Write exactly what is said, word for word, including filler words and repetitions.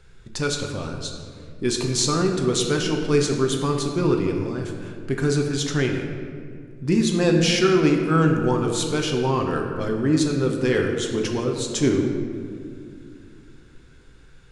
testifies, is consigned to a special place of responsibility in life because of his training. These men surely earned one of special honor by reason of theirs, which was, too,